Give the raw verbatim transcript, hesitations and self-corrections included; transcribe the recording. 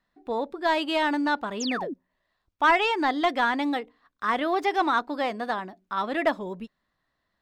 Pop ഗായികയാണെന്നാ പറയുന്നത്. പഴയ നല്ല ഗാനങ്ങൾ അരോചകമാക്കുക എന്നതാണ് അവരുടെ ഹോബി.